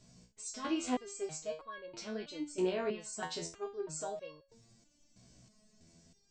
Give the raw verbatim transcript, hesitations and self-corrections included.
Studies have assessed equine intelligence in areas such as problem solving,